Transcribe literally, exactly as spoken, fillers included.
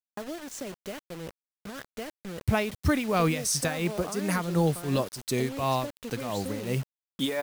I wouldn't say definite. Not definite. Played pretty well yesterday, but didn't have an awful lot to do, bar the goal, really. Yeah,